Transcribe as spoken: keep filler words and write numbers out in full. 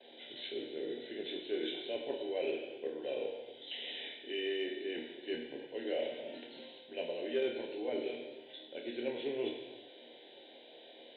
Fíjense ustedes, está Portugal por un lado. Eh, eh, que, oiga, la maravilla de Portugal. Aquí tenemos unos